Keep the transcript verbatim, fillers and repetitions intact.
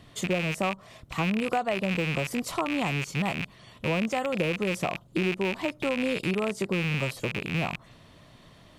주변에서 방류가 발견된 것은 처음이 아니지만 원자로 내부에서 일부 활동이 이루어지고 있는 것으로 보이며